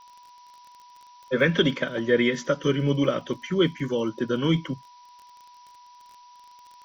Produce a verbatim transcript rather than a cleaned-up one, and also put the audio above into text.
L'evento di Cagliari è stato rimodulato più e più volte da noi tutti